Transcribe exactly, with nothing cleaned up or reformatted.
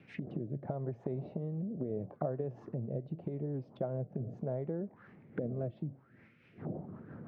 features a conversation with artists and educators Jonathan Snyder, Ben Leshy.